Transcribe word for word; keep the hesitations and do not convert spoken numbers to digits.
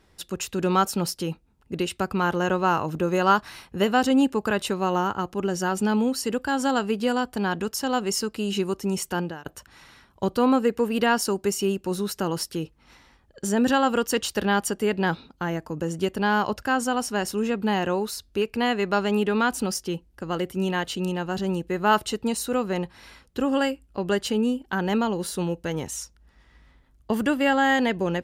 z počtu domácnosti. Když pak Marlerová ovdověla, ve vaření pokračovala a podle záznamů si dokázala vydělat na docela vysoký životní standard. O tom vypovídá soupis její pozůstalosti. Zemřela v roce čtrnáct set jedna a jako bezdětná odkázala své služebné Rose pěkné vybavení domácnosti, kvalitní náčiní na vaření piva, včetně surovin, truhly, oblečení a nemalou sumu peněz. Ovdovělé nebo